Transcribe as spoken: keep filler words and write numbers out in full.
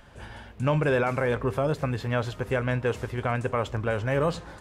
Nombre de Land Raider cruzado, están diseñados especialmente o específicamente para los templarios negros.